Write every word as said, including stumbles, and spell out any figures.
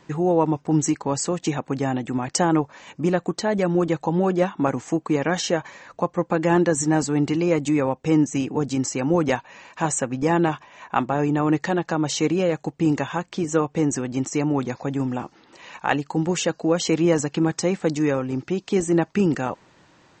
huo wa mapumziko wa Sochi hapo jana Jumatano, bila kutaja moja kwa moja marufuku ya Russia kwa propaganda zinazoendelea juu ya wapenzi wa jinsia moja, hasa vijana, ambayo inaonekana kama sheria ya kupinga haki za wapenzi wa jinsia moja kwa jumla. Alikumbusha kuwa sheria za kimataifa juu ya Olimpiki zinapinga